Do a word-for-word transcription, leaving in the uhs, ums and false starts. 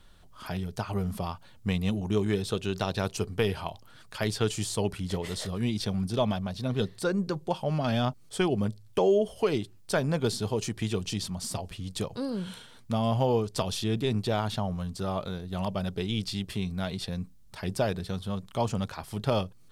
还有大润发，每年五六月的时候，就是大家准备好开车去收啤酒的时候，因为以前我们知道买满精酿啤酒真的不好买啊，所以我们都会在那个时候去啤酒季什么扫啤酒。嗯，然后早期的店家，像我们知道，呃，杨老板的北艺极品，那以前还在的，像说高雄的卡夫特，